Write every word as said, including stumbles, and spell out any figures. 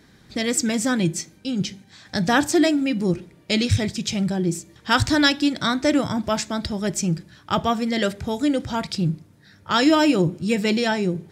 Ներես մեզանից, ինչ, դարձել ենք մի բուր, էլի խելքի չեն գալիս, հաղթանակին անտեր ու անպաշտպան թողեցինք, ապավինելով փողին ու փառքին, այո, այո, և էլի այո,